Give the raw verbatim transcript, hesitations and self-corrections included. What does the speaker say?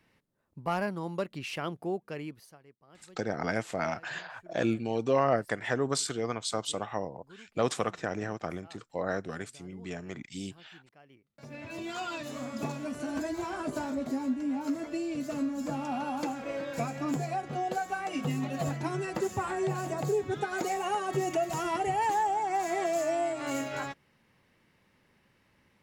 बारह नवंबर की शाम को करीब साढ़े पाँच बजे اتريق عليا. कार्यक्रम शुरू किया गया فالموضوع كان जिसमें حلو، बस الرياضة नفسها प्रतिभागियों को بصراحة गुरु की लو اتفرجتي عليها परंपरा के وتعلمتي साथ القواعد وعرفتي مين गीतकारों ने بيعمل ايه. झांकी निकाली।